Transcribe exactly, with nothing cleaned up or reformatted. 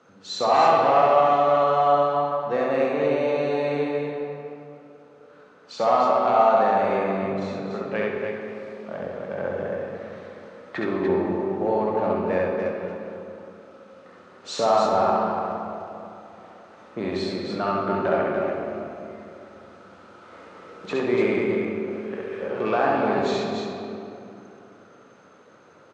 स्वाहा देने स्वाहा देने to protect uh, to overcome death. Saha is not to die. So the language